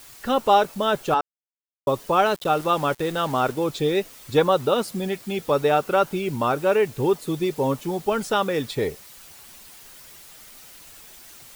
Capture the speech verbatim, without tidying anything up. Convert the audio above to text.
આખા પાર્કમાં ચાર પગપાળા ચાલવા માટેના માર્ગો છે, જેમાં દસ મિનિટની પદયાત્રાથી માર્ગારેટ ધોધ સુધી પહોંચવું પણ સામેલ છે.